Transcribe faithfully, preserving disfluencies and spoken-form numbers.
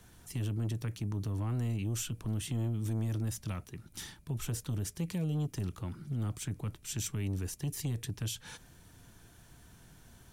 że będzie taki budowany, już ponosimy wymierne straty poprzez turystykę, ale nie tylko. Na przykład przyszłe inwestycje, czy też